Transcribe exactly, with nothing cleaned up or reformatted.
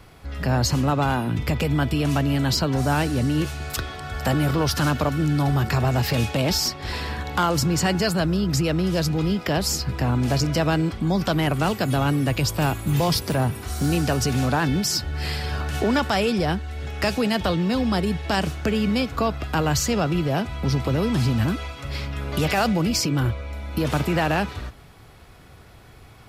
que semblava que aquest matí em venien a saludar i a mi tenir-los tan a prop no m'acaba de fer el pes. Els missatges d'amics i amigues boniques que em desitjaven molta merda al capdavant d'aquesta vostra nit dels ignorants. Una paella que ha cuinat el meu marit per primer cop a la seva vida, us ho podeu imaginar? I ha quedat boníssima. I a partir d'ara